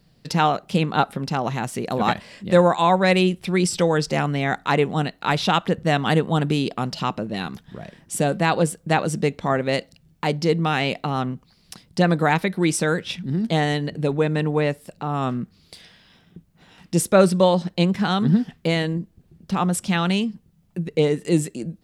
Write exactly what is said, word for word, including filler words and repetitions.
came up from Tallahassee a lot. Okay, yeah. There were already three stores down there. I didn't want to, I shopped at them. I didn't want to be on top of them. Right. So that was, that was a big part of it. I did my um, demographic research mm-hmm. and the women with um, disposable income mm-hmm. in Thomas County is, is